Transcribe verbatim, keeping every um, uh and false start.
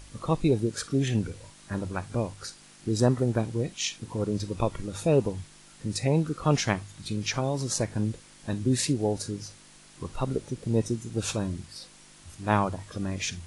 A copy of the Exclusion Bill and the Black Box, resembling that which, according to the popular fable, contained the contract between Charles the Second and Lucy Walters, were publicly committed to the flames, with loud acclamation.